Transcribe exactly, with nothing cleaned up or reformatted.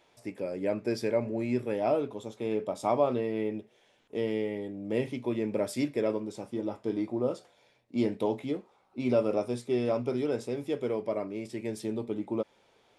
Y antes era muy real, cosas que pasaban en, en México y en Brasil, que era donde se hacían las películas, y en Tokio. Y la verdad es que han perdido la esencia, pero para mí siguen siendo películas